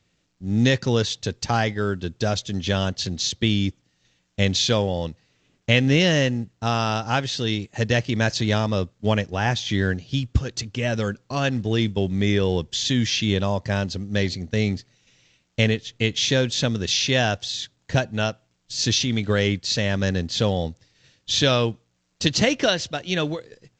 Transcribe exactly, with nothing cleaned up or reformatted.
Nicholas to Tiger to Dustin Johnson, Spieth, and so on. And then, uh, obviously, Hideki Matsuyama won it last year, and he put together an unbelievable meal of sushi and all kinds of amazing things. And it, it showed some of the chefs cutting up sashimi-grade salmon and so on. So to take us, but you know, we're,